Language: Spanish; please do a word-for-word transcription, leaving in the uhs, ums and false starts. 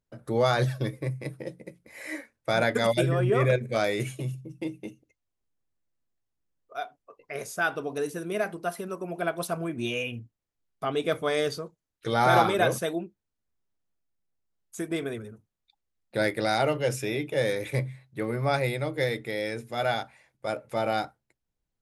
actual para acabar de Digo hundir yo. el país. Ah, exacto, porque dicen, mira, tú estás haciendo como que la cosa muy bien. Para mí que fue eso. Pero mira, Claro, según... Sí, dime, dime, dime. que claro que sí, que yo me imagino que, que es para, para, para